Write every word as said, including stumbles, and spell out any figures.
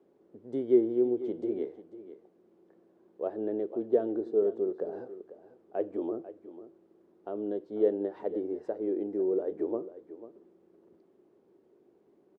dige yi mu ci dige wax na ne ku jàng suratul kahf ajjuma am na ci yenn xadiis yi sax yu indiwul ajjuma